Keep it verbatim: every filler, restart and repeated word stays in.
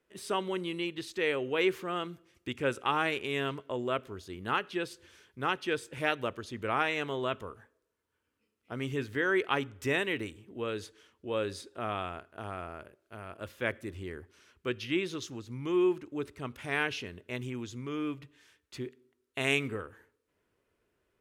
someone you need to stay away from because I am a leprosy. Not just, not just had leprosy, but I am a leper. I mean, his very identity was, was uh, uh, uh, affected here. But Jesus was moved with compassion, and he was moved to anger.